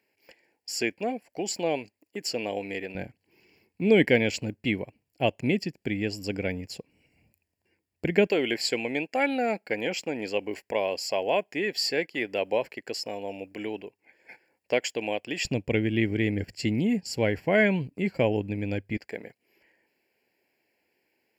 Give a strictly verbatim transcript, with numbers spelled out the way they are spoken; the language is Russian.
Сытно, вкусно и цена умеренная. Ну и, конечно, пиво. Отметить приезд за границу. Приготовили все моментально, конечно, не забыв про салат и всякие добавки к основному блюду. Так что мы отлично провели время в тени с Wi-Fi и холодными напитками.